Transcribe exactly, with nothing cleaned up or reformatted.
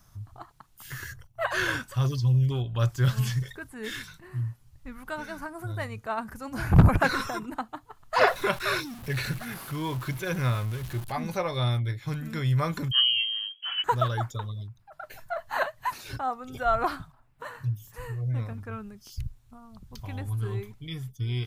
사 조 정도 맞지 맞지. 그치. 음. 물가가 계속 상승되니까 네. 그 정도는 벌어야 되지 않나. 그거 그때 생각나는데 그 빵 사러 가는데 현금 음. 이만큼 나라 있잖아. 아 뭔지 알아. 음, 약간 그런 느낌. 아 버킷리스트. 아, 버킷리스트